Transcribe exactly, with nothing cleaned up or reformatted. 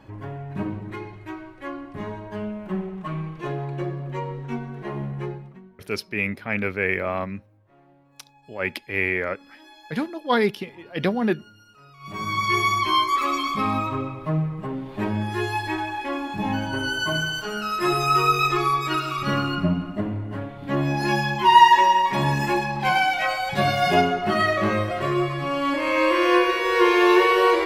This being kind of a um like a uh, I don't know why I can't I don't want to